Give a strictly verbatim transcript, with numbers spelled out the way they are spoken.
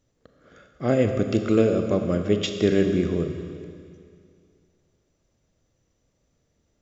I am particular about my vegetarian bee hoon.